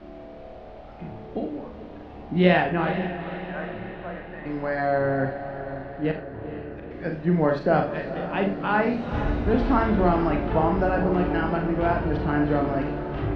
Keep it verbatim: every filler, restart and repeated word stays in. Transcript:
Four. Yeah, no, I think it's like a thing where, yeah, do more stuff. I, I, there's times where I'm like bummed that I've been like, nah, I'm not gonna go out, and there's times where I'm like,